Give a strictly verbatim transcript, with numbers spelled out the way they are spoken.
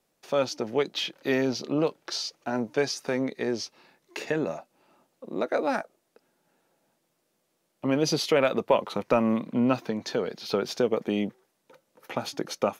First of which is looks, and this thing is killer. Look at that. I mean, this is straight out of the box. I've done nothing to it, so it's still got the plastic stuff